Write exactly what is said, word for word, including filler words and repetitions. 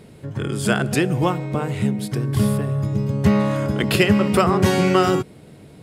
As I did walk by Hampstead Fair, I came upon my